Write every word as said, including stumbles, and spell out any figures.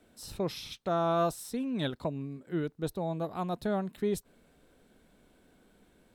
första singel kom ut bestående av Anna Törnqvist,